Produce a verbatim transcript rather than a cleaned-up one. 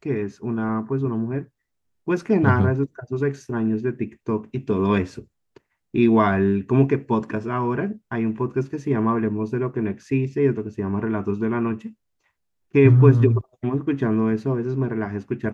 que es una, pues una mujer, pues que narra Ujú. esos casos extraños de TikTok y todo eso. Igual, como que podcast ahora, hay un podcast que se llama Hablemos de lo que no existe y otro que se llama Relatos de la Noche, que pues yo Mm, cuando estamos escuchando eso a veces me relaja escuchar